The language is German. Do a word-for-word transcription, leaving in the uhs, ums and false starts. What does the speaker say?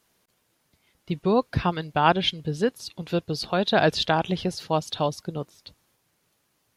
Die Burg kam in badischen Besitz und wird bis heute als staatliches Forsthaus genutzt.